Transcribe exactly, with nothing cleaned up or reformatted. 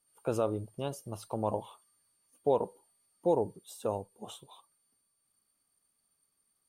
— вказав їм князь на скоморох. — В поруб, поруб з цього послуха.